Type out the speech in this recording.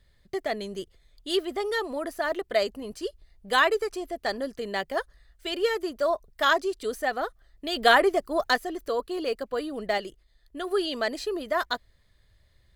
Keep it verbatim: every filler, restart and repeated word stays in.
తన్నింది. ఈ విధంగా మూడుసార్లు ప్రయత్నించి, గాడిదచేత తన్నులు తిన్నాక, ఫిర్యాదితో కాజీ చూశావా, నీ గాడిదకు అసలు తోకే లేకపోయి ఉండాలి, నువ్వు ఈ మనిషిమీద